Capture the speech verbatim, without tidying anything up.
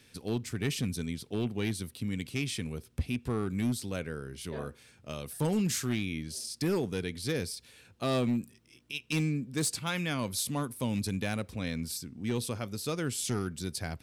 old traditions and these old ways of communication with paper newsletters or yeah. uh, phone trees still that exist. Um, in this time now of smartphones and data plans, we also have this other surge that's happening